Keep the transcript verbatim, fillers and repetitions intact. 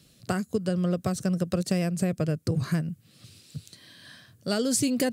takut dan melepaskan kepercayaan saya pada Tuhan. Lalu singkat